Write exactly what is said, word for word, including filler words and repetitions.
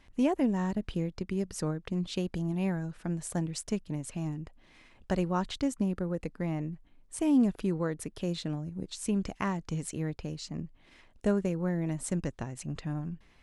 The other lad appeared to be absorbed in shaping an arrow from the slender stick in his hand, but he watched his neighbor with a grin, saying a few words occasionally which seemed to add to his irritation, though they were in a sympathizing tone.